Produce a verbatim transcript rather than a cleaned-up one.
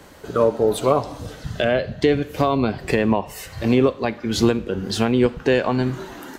It all bodes well. Uh, David Palmer came off and he looked like he was limping. Is there any update on him?